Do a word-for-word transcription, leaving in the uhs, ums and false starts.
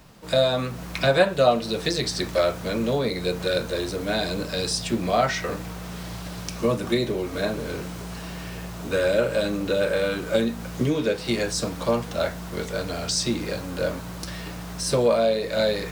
Um, I went down to the physics department knowing that uh, there is a man, uh, Stu Marshall, one of the great old men uh, there, and uh, I knew that he had some contact with N R C, and um, so I, I